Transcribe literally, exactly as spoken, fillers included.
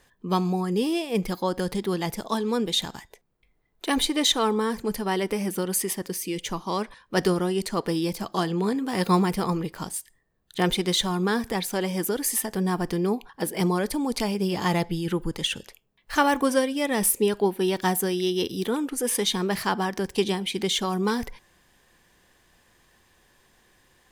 و مانع انتقادات دولت آلمان بشود. جمشید شارمحت متولد هزار و سیصد و سی و چهار و دارای تابعیت آلمان و اقامت آمریکاست. جمشید شارمحت در سال هزار و سیصد و نود و نه از امارات متحده عربی ربوده شد. خبرگزاری رسمی قوه قضاییه ایران روز سه‌شنبه خبر داد که جمشید شارمحت